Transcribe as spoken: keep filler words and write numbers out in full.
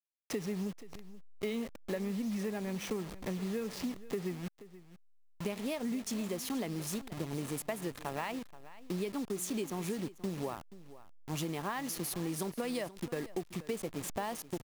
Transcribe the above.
taisez-vous, taisez-vous. Et la musique disait la même chose, elle disait aussi taisez-vous, taisez-vous. Derrière l'utilisation de la musique dans les espaces de travail, il y a donc aussi des enjeux de pouvoir. En général, ce sont les employeurs qui veulent occuper cet espace pour